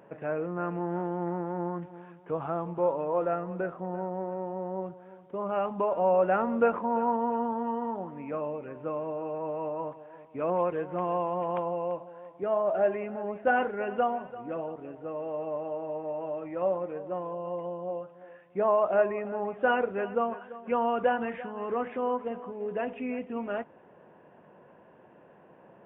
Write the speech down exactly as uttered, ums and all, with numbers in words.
نمون تو هم با عالم بخون، تو هم با عالم بخون یا رضا یا رضا یا علی موسی رضا یا رضا یا رضا یا علی موسی رضا. یادم شور و شوق کودکی تو مکه